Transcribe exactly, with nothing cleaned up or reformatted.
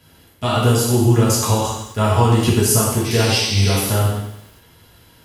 بعد از عبور از کاخ در حالی که به سمت دشت می‌رفتند